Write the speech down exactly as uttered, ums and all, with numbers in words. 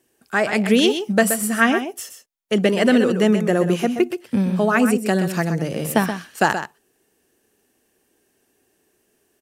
I agree بس ساعات البني آدم اللي قدامك ده لو بيحبك هو عايز يتكلم في حاجة مضايقاه. صح. ف